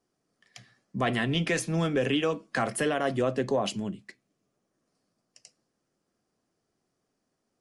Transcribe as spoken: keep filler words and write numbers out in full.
Baina nik ez nuen berriro kartzelara joateko asmorik.